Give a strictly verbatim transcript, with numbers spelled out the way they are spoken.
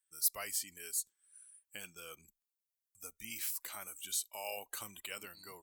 the spiciness, and the the beef kind of just all come together and go